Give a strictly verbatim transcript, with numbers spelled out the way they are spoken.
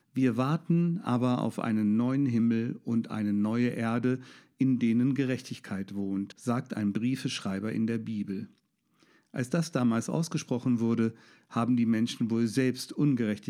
Wir warten aber auf einen neuen Himmel und eine neue Erde, in denen Gerechtigkeit wohnt, sagt ein Briefeschreiber in der Bibel. Als das damals ausgesprochen wurde, haben die Menschen wohl selbst Ungerechtigkeit